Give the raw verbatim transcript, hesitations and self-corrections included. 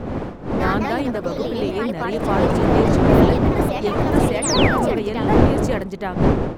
நான் தான் இந்த வகுப்பிலேயே நிறைய பாடம் சொல்லி எல்லாம் தேர்ச்சி அடைஞ்சிட்டாங்க.